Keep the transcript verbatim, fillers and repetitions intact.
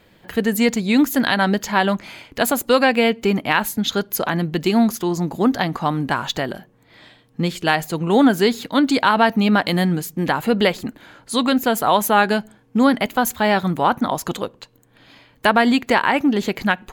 kritisierte jüngst in einer Mitteilung, dass das Bürgergeld den ersten Schritt zu einem bedingungslosen Grundeinkommen darstelle. Nichtleistung lohne sich und die ArbeitnehmerInnen müssten dafür blechen. So Günzlers Aussage, nur in etwas freieren Worten ausgedrückt. Dabei liegt der eigentliche Knackpunkt